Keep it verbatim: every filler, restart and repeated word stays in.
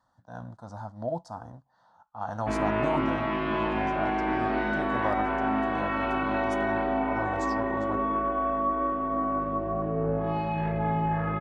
them because I have more time, uh, and also I know them because I take a lot of time together to understand what are your struggles with.